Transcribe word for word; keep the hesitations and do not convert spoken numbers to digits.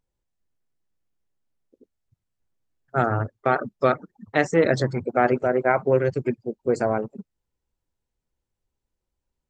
हाँ पा, पा, ऐसे अच्छा ठीक है, बारीक बारीक आप बोल रहे थे, बिल्कुल कोई सवाल नहीं।